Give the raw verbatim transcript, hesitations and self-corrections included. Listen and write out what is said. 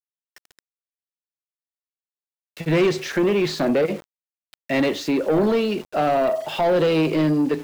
Today is Trinity Sunday, and it's the only uh, holiday in the